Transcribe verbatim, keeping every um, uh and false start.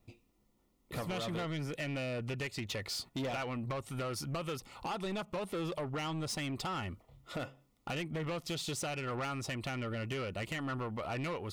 Smashing Pumpkins and the the Dixie Chicks. Yeah, that one. Both of those. Both those. Oddly enough, both those around the same time. Huh. I think they both just decided around the same time they were going to do it. I can't remember, but I know it was